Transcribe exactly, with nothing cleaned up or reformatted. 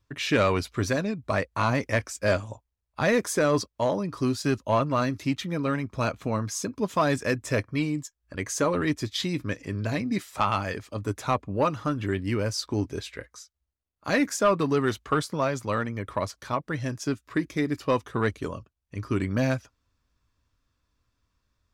show is presented by I X L. I X L's all-inclusive online teaching and learning platform simplifies EdTech needs and accelerates achievement in ninety-five of the top one hundred U S school districts. I X L delivers personalized learning across a comprehensive pre-K through twelve curriculum, including math,